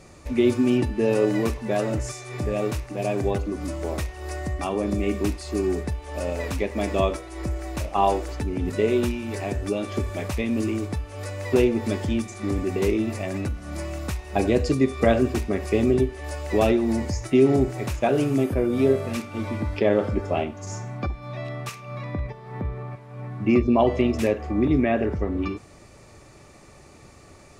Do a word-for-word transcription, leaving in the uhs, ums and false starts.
gave me the work balance that, that I was looking for. Now I'm able to uh, get my dog out during the day, have lunch with my family, play with my kids during the day, and I get to be present with my family while still excelling my career and taking care of the clients. These small things that really matter for me